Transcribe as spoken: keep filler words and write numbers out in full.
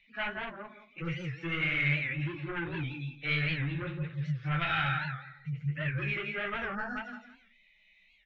Este, yo, eh, yo estaba,